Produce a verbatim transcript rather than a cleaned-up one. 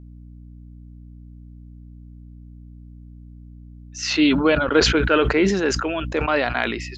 Sí, bueno, respecto a lo que dices, es como un tema de análisis,